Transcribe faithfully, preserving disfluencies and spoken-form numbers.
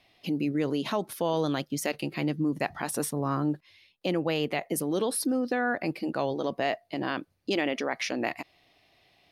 can be really helpful. And like you said, can kind of move that process along in a way that is a little smoother and can go a little bit in a, you know, in a direction that